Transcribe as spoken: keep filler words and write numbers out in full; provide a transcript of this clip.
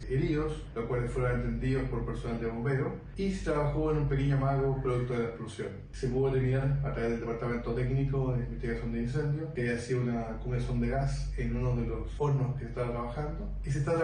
heridos, los cuales fueron atendidos por personal de bomberos, y se trabajó en un pequeño amago producto de la explosión. Se pudo determinar a través del Departamento Técnico de Investigación de Incendios que había sido una acumulación de gas en uno de los hornos que se estaba trabajando, y se está